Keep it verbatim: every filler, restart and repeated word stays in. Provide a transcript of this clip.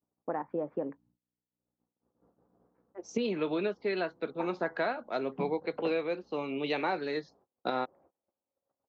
por así decirlo. Sí, lo bueno es que las personas acá, a lo poco que pude ver, son muy amables. Uh,